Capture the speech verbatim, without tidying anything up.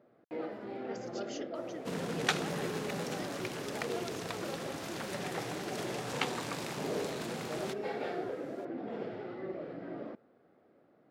Nasyciwszy oczy widokiem